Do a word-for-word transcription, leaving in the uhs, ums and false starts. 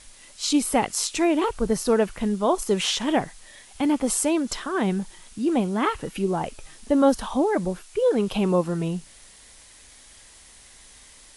She sat straight up with a sort of convulsive shudder, and at the same time, you may laugh if you like, the most horrible feeling came over me.